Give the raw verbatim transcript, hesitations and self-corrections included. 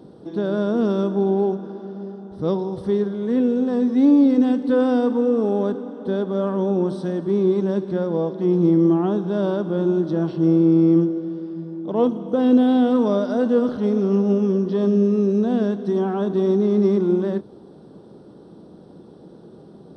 تابوا فاغفر للذين تابوا واتبعوا سبيلك وقهم عذاب الجحيم ربنا وأدخلهم جنات عدن التي